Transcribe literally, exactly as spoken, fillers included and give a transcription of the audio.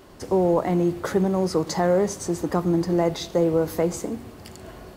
Or any criminals or terrorists, as the government alleged they were facing?